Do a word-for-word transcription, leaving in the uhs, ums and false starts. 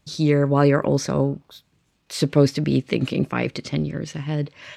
here while you're also supposed to be thinking five to ten years ahead.